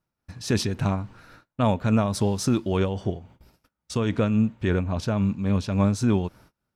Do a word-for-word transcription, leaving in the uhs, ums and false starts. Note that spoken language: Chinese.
谢谢他让我看到说是我有火，所以跟别人好像没有相关，是我